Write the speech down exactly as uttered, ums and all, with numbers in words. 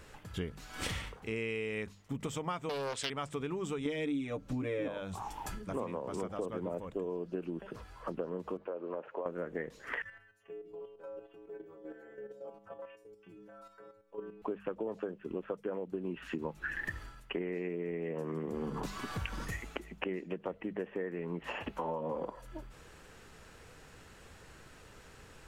Sì. E tutto sommato sei rimasto deluso ieri oppure no, no, no, non sono rimasto deluso. Abbiamo incontrato una squadra che questa conference lo sappiamo benissimo che, che, che le partite serie iniziano